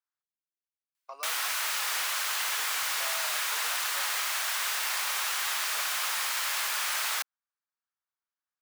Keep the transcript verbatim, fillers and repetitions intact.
خلاص.